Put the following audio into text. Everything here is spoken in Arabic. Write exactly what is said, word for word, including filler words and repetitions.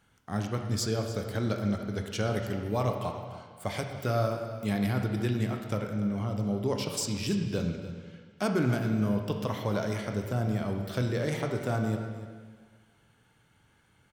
عجبتني صياغتك هلأ أنك بدك تشارك الورقة، فحتى يعني هذا بدلني أكتر أنه هذا موضوع شخصي جدا قبل ما أنه تطرحه لأي حدا تاني أو تخلي أي حدا تاني